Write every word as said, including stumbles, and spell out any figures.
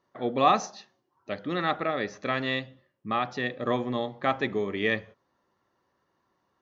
oblasť, tak tu na pravej strane máte rovno kategórie.